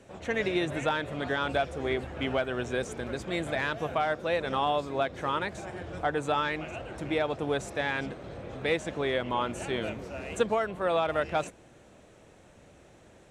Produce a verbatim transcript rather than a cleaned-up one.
Trinity is designed from the ground up to be weather resistant. This means the amplifier plate and all of the electronics are designed to be able to withstand basically a monsoon. It's important for a lot of our customers.